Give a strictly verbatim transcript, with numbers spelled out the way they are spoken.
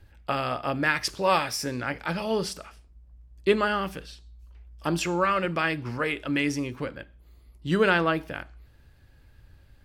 uh, a Max Plus, and I, I got all this stuff in my office. I'm surrounded by great, amazing equipment. You and I like that.